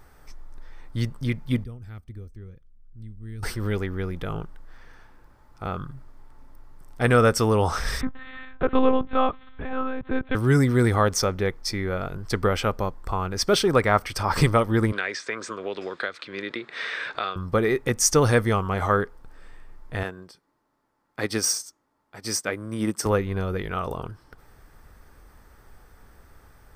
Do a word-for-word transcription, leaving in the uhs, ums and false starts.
you you you don't have to go through it. You really, really, really don't. Um, I know that's a little that's a little tough. It's a really, really hard subject to uh, to brush up upon, especially like after talking about really nice things in the World of Warcraft community. Um, but it, it's still heavy on my heart, and I just, I just, I needed to let you know that you're not alone.